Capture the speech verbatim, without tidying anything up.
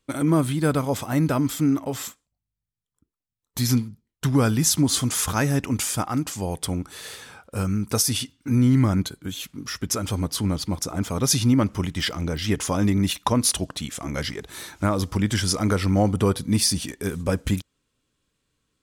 immer wieder darauf eindampfen, auf diesen Dualismus von Freiheit und Verantwortung, ähm, dass sich niemand, ich spitze einfach mal zu, das macht es einfacher, dass sich niemand politisch engagiert, vor allen Dingen nicht konstruktiv engagiert. Ja, also politisches Engagement bedeutet nicht, sich äh, bei P